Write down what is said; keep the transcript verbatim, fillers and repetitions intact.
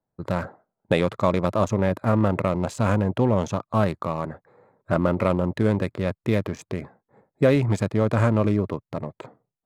Ne, jotka olivat asuneet Ämmänrannassa hänen tulonsa aikaan, Ämmänrannan työntekijät tietysti, ja ihmiset, joita hän oli jututtanut.